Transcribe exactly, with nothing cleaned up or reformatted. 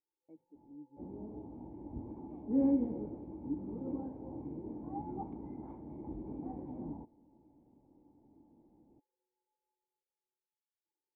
Echte easy.